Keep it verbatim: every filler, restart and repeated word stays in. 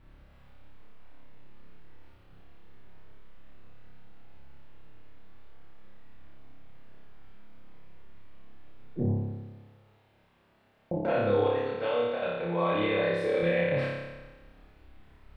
ダウンタウンでもありえないですよね。